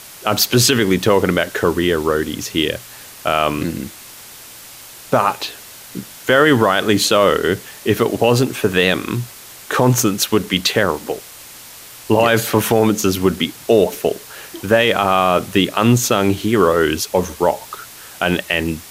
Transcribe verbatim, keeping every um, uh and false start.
I'm specifically talking about career roadies here. Um, mm. But very rightly so, if it wasn't for them, concerts would be terrible. Live yes. performances would be awful. They are the unsung heroes of rock. And, and